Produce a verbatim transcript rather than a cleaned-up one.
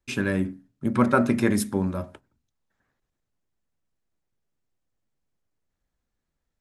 Dice lei. L'importante è che risponda.